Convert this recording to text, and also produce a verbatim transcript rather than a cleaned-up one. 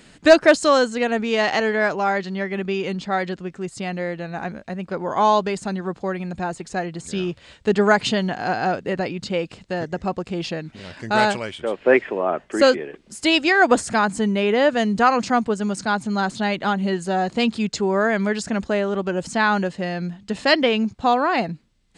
Bill Kristol is going to be an editor at large, and you're going to be in charge of the Weekly Standard. And I, I think that we're all, based on your reporting in the past, excited to see yeah. the direction uh, that you take the the publication. Yeah, congratulations! Uh, no, thanks a lot. Appreciate so, it. Steve, you're a Wisconsin native, and Donald Trump was in Wisconsin last night on his uh, thank you tour, and we're just going to play a little bit of sound of him defending Paul Ryan.